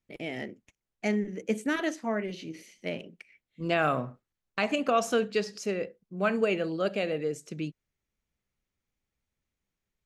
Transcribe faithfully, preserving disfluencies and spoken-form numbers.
And, and it's not as hard as you think. No, I think also just to, one way to look at it is to be